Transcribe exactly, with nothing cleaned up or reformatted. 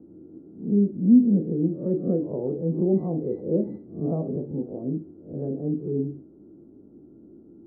You use the machine, very straightforward, enter one pound fifty without the decimal point, and then enter in